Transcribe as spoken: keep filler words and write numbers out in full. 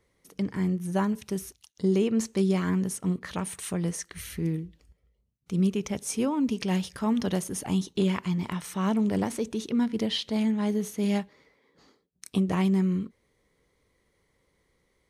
in ein sanftes, lebensbejahendes und kraftvolles Gefühl. Die Meditation, die gleich kommt, oder es ist eigentlich eher eine Erfahrung, da lasse ich dich immer wieder stellenweise sehr in deinem